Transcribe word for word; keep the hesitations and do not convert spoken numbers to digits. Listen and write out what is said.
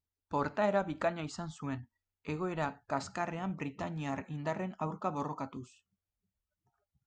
Portaera bikaina izan zuen, egoera kaskarrean britainiar indarren aurka borrokatuz.